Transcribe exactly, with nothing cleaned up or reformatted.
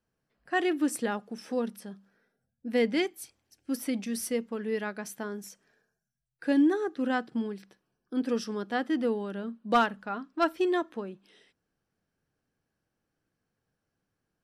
care vâslea cu forță. Vedeți, spuse Giuseppe lui Ragastans, că n-a durat mult. Într-o jumătate de oră, barca va fi înapoi